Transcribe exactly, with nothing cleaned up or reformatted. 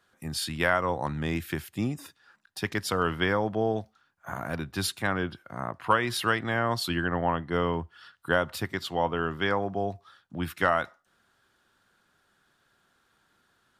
in Seattle on May fifteenth. Tickets are available uh, at a discounted uh, price right now, so you're going to want to go grab tickets while they're available. We've got